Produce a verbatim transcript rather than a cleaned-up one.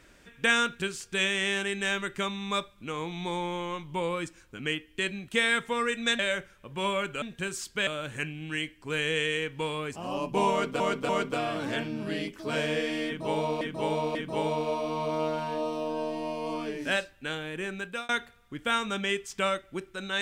Down to stand, he never come up no more, boys. The mate didn't care for it men there aboard the to spare Henry Clay, boys. Aboard the, aboard the Henry Clay, boy, boy, boy. That night in the dark, we found the mate stark with the knife.